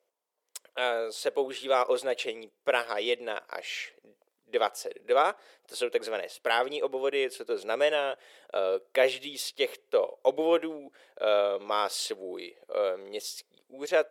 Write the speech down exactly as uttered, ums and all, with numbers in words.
se používá označení Praha jedna až dvacet dva, to jsou takzvané správní obvody. Co to znamená? Každý z těchto obvodů má svůj městský úřad,